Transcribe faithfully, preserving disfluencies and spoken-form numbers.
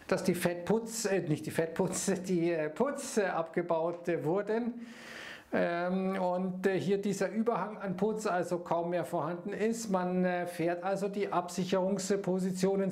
dass die Fettputz, äh, nicht die Fettputz, die äh, Putz äh, abgebaut äh, wurden. Ähm, und äh, hier dieser Überhang an Putz also kaum mehr vorhanden ist. Man äh, fährt also die Absicherungspositionen